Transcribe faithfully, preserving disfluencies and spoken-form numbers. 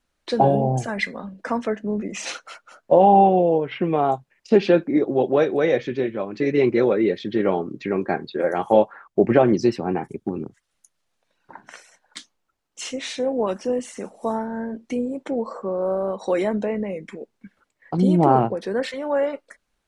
这能算什么、哦、comfort movies？ 哦，是吗？确实，我我我也是这种，这个电影给我的也是这种这种感觉。然后我不知道你最喜欢哪一部呢？其实我最喜欢第一部和火焰杯那一部。第一部我觉得是因为